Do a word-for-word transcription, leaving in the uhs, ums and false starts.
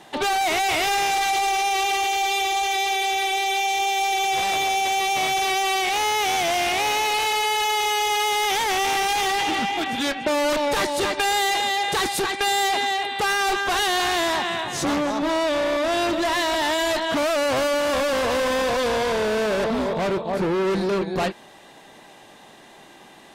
और फूल